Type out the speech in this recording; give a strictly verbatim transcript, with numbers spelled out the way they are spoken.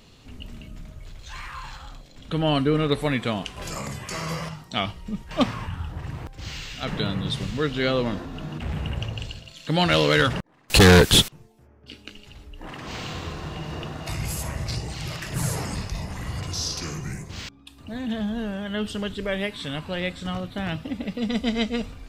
Come on, do another funny taunt. Oh. I've done this one. Where's the other one? Come on, elevator. Carrots. Uh, I know so much about Hexen. I play Hexen all the time.